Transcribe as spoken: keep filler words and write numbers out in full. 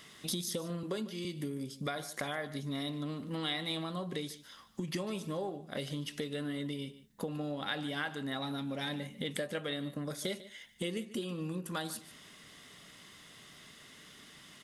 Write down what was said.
que são bandidos, bastardos, né? Não, não é nenhuma nobreza. O Jon Snow, a gente pegando ele como aliado, né, lá na muralha, ele tá trabalhando com você, ele tem muito mais